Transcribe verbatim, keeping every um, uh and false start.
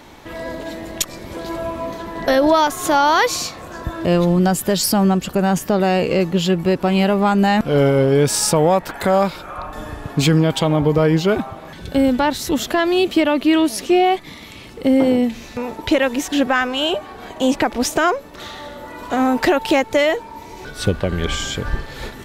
Łosoś. U nas też są na przykład na stole grzyby panierowane. Jest sałatka ziemniaczana bodajże. Barszcz z uszkami, pierogi ruskie. Pierogi z grzybami i kapustą. Krokiety. Co tam jeszcze?